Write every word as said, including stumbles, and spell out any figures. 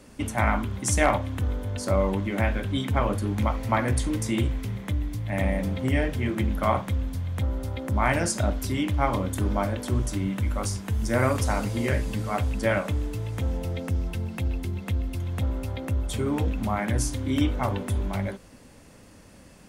time itself. So you have the e power to minus two t, and here you will got minus of t power to minus two t, because zero times here you got zero. two minus e power to minus